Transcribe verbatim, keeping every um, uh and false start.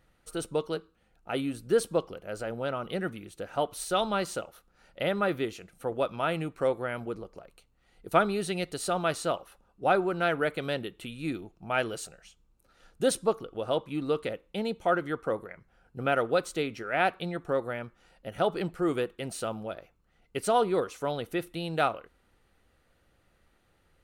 this booklet, I used this booklet as I went on interviews to help sell myself and my vision for what my new program would look like. If I'm using it to sell myself, why wouldn't I recommend it to you, my listeners? This booklet will help you look at any part of your program, no matter what stage you're at in your program, and help improve it in some way. It's all yours for only fifteen dollars.